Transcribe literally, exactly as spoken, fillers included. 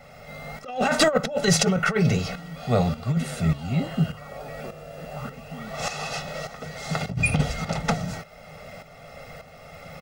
I'll have to report this to Macready. Well, good for you.